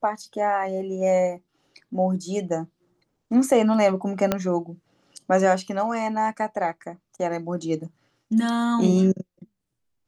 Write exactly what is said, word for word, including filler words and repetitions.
parte que a Ellie é mordida. Não sei, não lembro como que é no jogo. Mas eu acho que não é na catraca que ela é mordida. Não. E